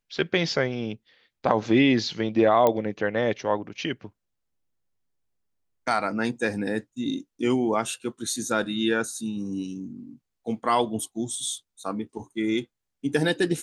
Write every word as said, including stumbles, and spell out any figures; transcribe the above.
Você pensa em talvez vender algo na internet ou algo do tipo? Cara, na internet, eu acho que eu precisaria, assim, comprar alguns cursos, sabe? Porque internet é, dif-